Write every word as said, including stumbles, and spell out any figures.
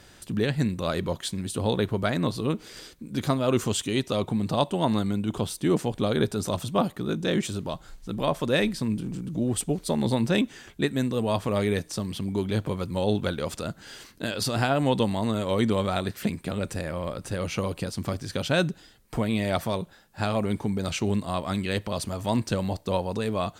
Du blir hindret i boksen hvis du holder deg på beina, så det kan være du får skryt av kommentatorene, men du koster jo fort laget ditt en straffespark, og det, det er jo ikke så bra. Så det er bra for deg, sånn god sport sånn og sånne ting, litt mindre bra for laget ditt som, som går glipp av et mål veldig ofte. Så her må dommerne også da være litt flinkere til å, til å se hva som faktisk har skjedd. Poenget er i hvert fall, her har du en kombinasjon av angripere som er vant til å måtte overdrive,